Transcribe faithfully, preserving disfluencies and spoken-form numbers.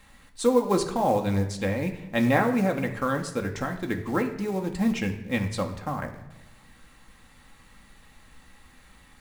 So it was called in its day, and now we have an occurrence that attracted a great deal of attention in some time.